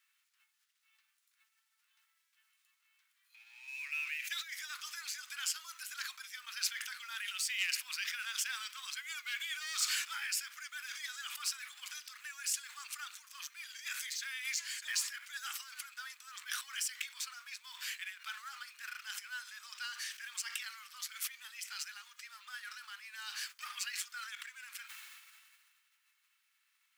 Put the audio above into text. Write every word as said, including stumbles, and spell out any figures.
espectacular y los eSports en general, sean todos bienvenidos a ese primer día de la fase de grupos del torneo S L One Frankfurt dos mil dieciséis. Este pedazo de enfrentamiento de los mejores equipos ahora mismo en el panorama internacional de Dota. Tenemos aquí a los dos finalistas de la última Major de Manila. Vamos a disfrutar del primer enfrentamiento.